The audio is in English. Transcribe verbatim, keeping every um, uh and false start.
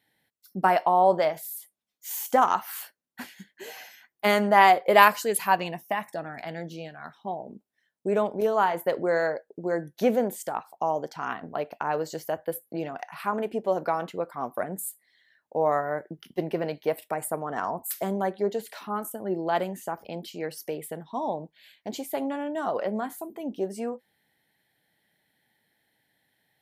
by all this stuff and that it actually is having an effect on our energy in our home. We don't realize that we're we're given stuff all the time. Like I was just at this, you know, how many people have gone to a conference or been given a gift by someone else, and like you're just constantly letting stuff into your space and home. And she's saying, no, no, no, unless something gives you